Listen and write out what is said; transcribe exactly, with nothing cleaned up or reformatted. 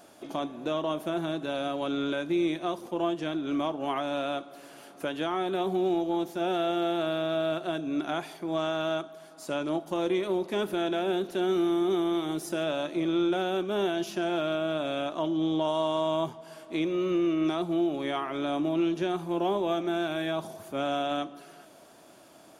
قدر فهدى والذي أخرج المرعى فجعله غثاء أحوى سنقرئك فلا تنسى إلا ما شاء الله إنه يعلم الجهر وما يخفى